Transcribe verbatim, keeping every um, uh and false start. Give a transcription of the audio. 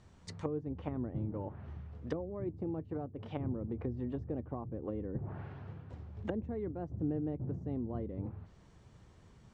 pose and camera angle. Don't worry too much about the camera because you're just going to crop it later. Then try your best to mimic the same lighting.